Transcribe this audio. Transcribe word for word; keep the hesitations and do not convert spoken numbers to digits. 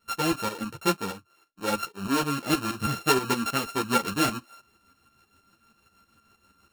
Soldier in particular was really angry before being transferred yet again.